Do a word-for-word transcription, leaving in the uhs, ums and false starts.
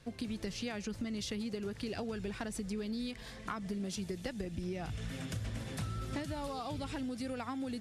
عوقب تشييع جثمان الشهيد الوكيل الأول بالحرس الديواني عبد المجيد الدبابي. هذا وأوضح المدير العام